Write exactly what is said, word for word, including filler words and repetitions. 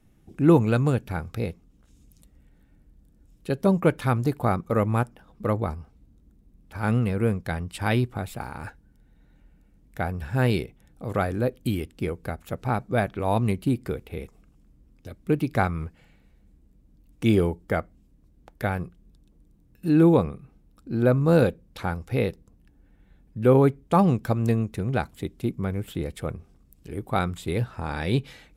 ล่วงละเมิดทางเพศจะต้องกระทำด้วยความระมัดระวังทั้งในเรื่องการใช้ภาษาการให้รายละเอียดเกี่ยวกับสภาพแวดล้อมในที่เกิดเหตุและพฤติกรรมเกี่ยวกับการล่วงละเมิดทางเพศโดยต้องคำนึงถึงหลักสิทธิมนุษยชนหรือความเสียหาย